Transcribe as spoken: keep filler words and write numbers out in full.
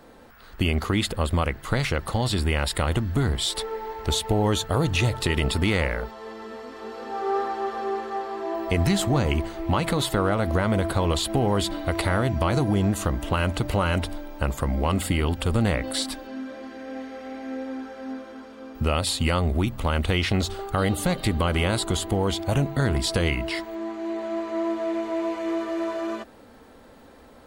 The increased osmotic pressure causes the asci to burst. The spores are ejected into the air. In this way, Mycosphaerella graminicola spores are carried by the wind from plant to plant and from one field to the next. Thus, young wheat plantations are infected by the ascospores at an early stage.